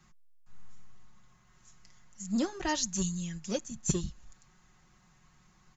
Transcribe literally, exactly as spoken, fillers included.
с днем рождения для детей